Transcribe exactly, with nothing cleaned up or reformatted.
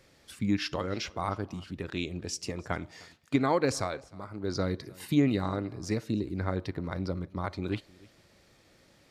viel Steuern spare, die ich wieder reinvestieren kann. Genau deshalb machen wir seit vielen Jahren sehr viele Inhalte gemeinsam mit Martin Richter.